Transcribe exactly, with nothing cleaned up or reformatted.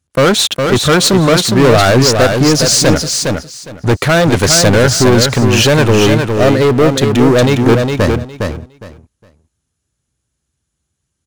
First, a person must realize that he is a sinner, the kind of a sinner who is congenitally unable to do any good thing.